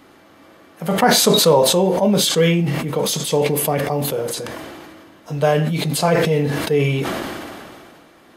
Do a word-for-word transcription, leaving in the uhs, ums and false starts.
If I press subtotal, on the screen you've got a subtotal of five pounds thirty, and then you can type in the